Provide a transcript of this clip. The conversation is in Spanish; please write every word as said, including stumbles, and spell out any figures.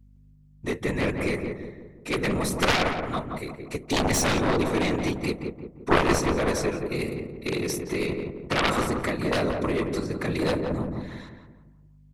de tener que, que demostrar, ¿no? que, que tienes algo diferente y que puedes llegar a hacer eh, este, trabajos de calidad o proyectos de calidad, ¿no?